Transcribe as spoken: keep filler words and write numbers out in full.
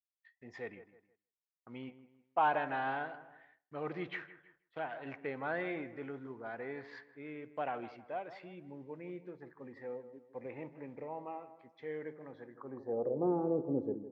en serio. A mí para nada, mejor dicho, o sea, el tema de, de los lugares eh, para visitar, sí, muy bonitos, el Coliseo, por ejemplo, en Roma, qué chévere conocer el Coliseo romano, conocer